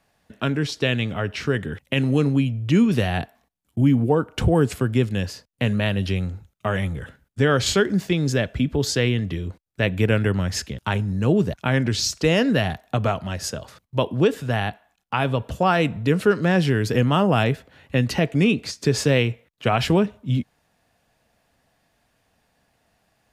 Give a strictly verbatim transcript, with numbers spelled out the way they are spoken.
understanding our trigger. And when we do that, we work towards forgiveness and managing our anger. There are certain things that people say and do that get under my skin. I know that. I understand that about myself. But with that, I've applied different measures in my life and techniques to say, Joshua, you,